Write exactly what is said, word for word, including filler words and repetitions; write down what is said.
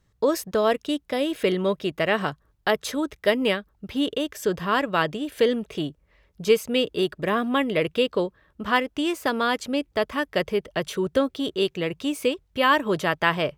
उस दौर की कई फिल्मों की तरह, अछूत कन्या भी एक सुधारवादी फिल्म थी, जिसमें एक ब्राह्मण लड़के को भारतीय समाज में तथाकथित अछूतों की एक लड़की से प्यार हो जाता है।